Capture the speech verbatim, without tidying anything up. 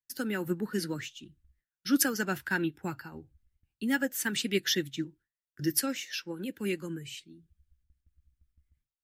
Często miał wybuchy złości. Rzucał zabawkami, płakał. I nawet sam siebie krzywdził, gdy coś szło nie po jego myśli.